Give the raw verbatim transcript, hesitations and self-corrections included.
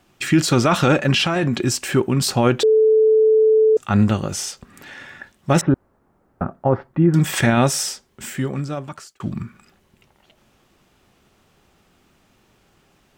Viel zur Sache. Entscheidend ist für uns heute anderes. Was lernen wir aus diesem Vers für unser Wachstum?